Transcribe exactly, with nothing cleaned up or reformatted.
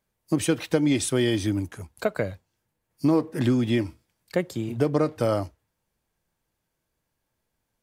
Но все-таки там есть своя изюминка. Какая? Ну, вот люди. Какие? Доброта.